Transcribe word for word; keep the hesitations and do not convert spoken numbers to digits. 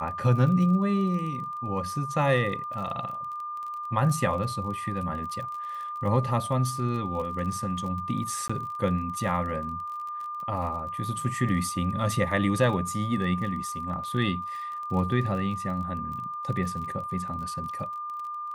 啊，可能因为我是在呃蛮小的时候去的马六甲，然后它算是我人生中第一次跟家人啊、就是出去旅行，而且还留在我记忆的一个旅行啦，所以我对它的印象很特别深刻，非常的深刻。